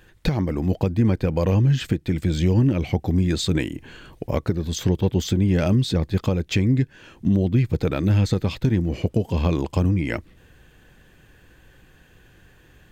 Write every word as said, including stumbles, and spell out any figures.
تعمل مقدمة برامج في التلفزيون الحكومي الصيني. وأكدت السلطات الصينية أمس اعتقال تشينغ، مضيفة أنها ستحترم حقوقها القانونية.